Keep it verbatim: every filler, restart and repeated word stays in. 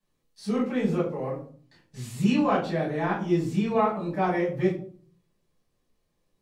surprinzător, ziua aceea e ziua în care veți